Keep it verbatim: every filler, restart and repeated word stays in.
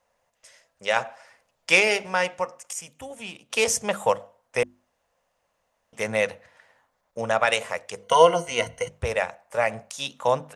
¿Ya? ¿Qué más import- si tú vi- ¿qué es mejor? Te- Tener una pareja que todos los días te espera tranqui con,